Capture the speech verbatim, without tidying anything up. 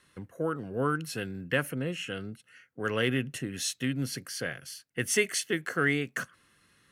important words and definitions related to student success. It seeks to create